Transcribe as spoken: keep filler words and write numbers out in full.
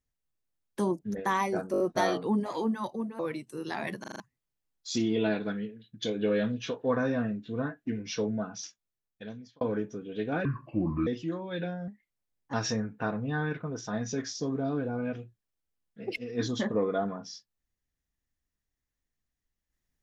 Me Total, total. encantaba. Uno, uno, uno favoritos, la verdad. Sí, la verdad, mi- yo, yo veía mucho Hora de Aventura y Un Show Más. Eran mis favoritos. Yo llegaba al colegio, era a sentarme a ver cuando estaba en sexto grado, era ver eh, eh, esos programas.